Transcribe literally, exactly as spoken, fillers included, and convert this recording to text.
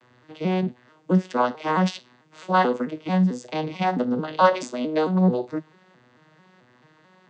Again, withdraw cash, fly over to Kansas and hand them the money. Honestly, no normal person